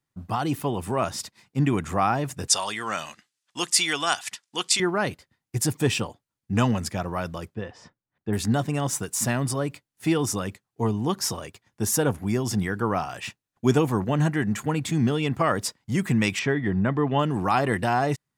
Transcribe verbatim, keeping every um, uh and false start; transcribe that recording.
body full of rust, into a drive that's all your own. Look to your left. Look to your right. It's official. No one's got a ride like this. There's nothing else that sounds like, feels like, or looks like the set of wheels in your garage. With over one hundred twenty-two million parts, you can make sure your number one ride or die